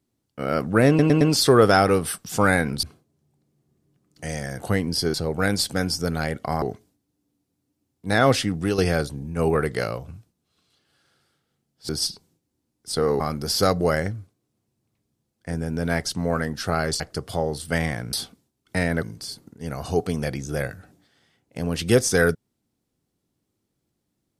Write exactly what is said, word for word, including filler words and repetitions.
uh, Ren's sort of out of friends and acquaintances, so Ren spends the night off. Now she really has nowhere to go. So on the subway, and then the next morning tries back to Paul's van, and you know, hoping that he's there. And when she gets there,